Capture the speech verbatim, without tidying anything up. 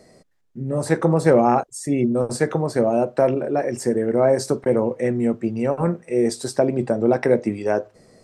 No sé cómo se va, sí, no sé cómo se va a adaptar la- el cerebro a esto, pero en mi opinión, esto está limitando la creatividad.